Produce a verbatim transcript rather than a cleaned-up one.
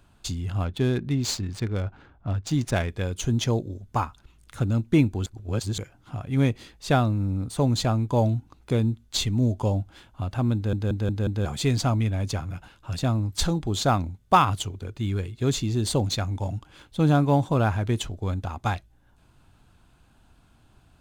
集哈，就是历史这个呃记载的春秋五霸，可能并不是五二十个哈，因为像宋襄公跟秦穆公啊，他们的的的的的表现上面来讲呢，好像称不上霸主的地位，尤其是宋襄公。宋襄公后来还被楚国人打败。